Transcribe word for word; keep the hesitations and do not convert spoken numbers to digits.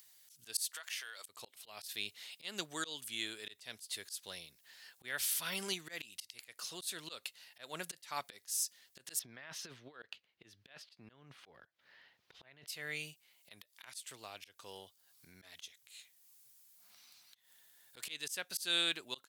the structure of occult philosophy and the worldview it attempts to explain. We are finally ready to take a closer look at one of the topics that this massive work is best known for: planetary and astrological magic. Okay, this episode will